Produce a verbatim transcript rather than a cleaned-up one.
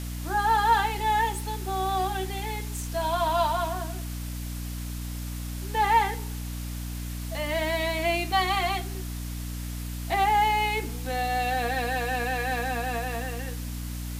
bright as the morning star. Amen, amen, amen.